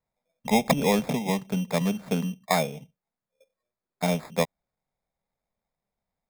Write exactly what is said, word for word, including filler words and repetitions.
Gopi also worked in Tamil film I as Doctor